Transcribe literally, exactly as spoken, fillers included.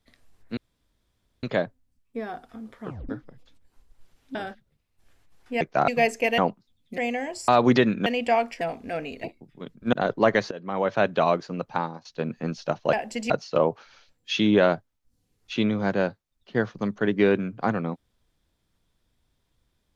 Okay. Yeah, on prom. Perfect. Uh, yeah. Like that. You guys get it? No. Trainers? Uh, we didn't. Any dog tra- No, no need. No, like I said, my wife had dogs in the past and, and stuff like yeah, did you- that. So she uh she knew how to care for them pretty good, and I don't know.